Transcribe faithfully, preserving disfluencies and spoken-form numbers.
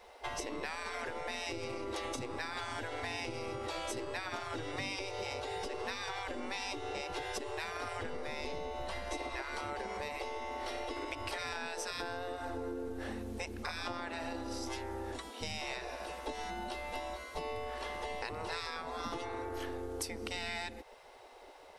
Say no to me, say no to me, say no to me, say no to me, say no to me, say no to me. Because I'm the artist here, and I want to get